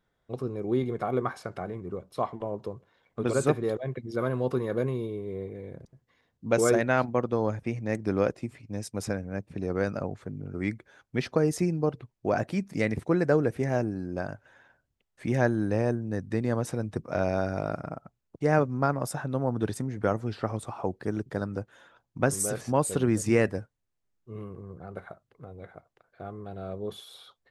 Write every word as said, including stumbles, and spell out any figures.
المواطن النرويجي متعلم احسن تعليم دلوقتي، صح ولا غلطان؟ لو اتولدت في بالظبط. اليابان كان زمان المواطن الياباني بس اي نعم، كويس. برضه هو في هناك دلوقتي في ناس مثلا هناك في اليابان او في النرويج مش كويسين برضه، واكيد يعني في كل دولة فيها ال... فيها اللي هي ان الدنيا مثلا تبقى فيها بمعنى اصح ان هم مدرسين مش بيعرفوا يشرحوا صح وكل الكلام ده، بس في بس مصر ال... بزيادة. م- م- عندك حق، عندك حق. يا عم انا بص،